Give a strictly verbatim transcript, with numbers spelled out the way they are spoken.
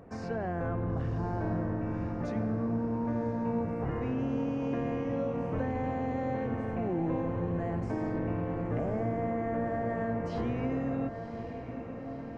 Somehow to feel thankfulness and you